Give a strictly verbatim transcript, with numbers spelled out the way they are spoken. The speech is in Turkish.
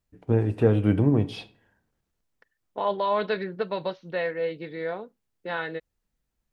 Ve ihtiyacı duydun mu hiç? Vallahi orada bizde babası devreye giriyor. Yani